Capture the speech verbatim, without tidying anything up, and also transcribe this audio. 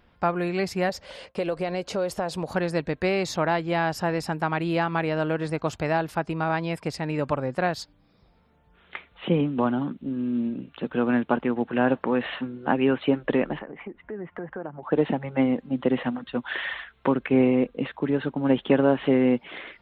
Pablo Iglesias, que lo que han hecho estas mujeres del P P, Soraya Sáez de Santamaría, María Dolores de Cospedal, Fátima Báñez, que se han ido por detrás. Sí, bueno, yo creo que en el Partido Popular pues ha habido siempre, esto, esto de las mujeres a mí me, me interesa mucho, porque es curioso cómo la izquierda se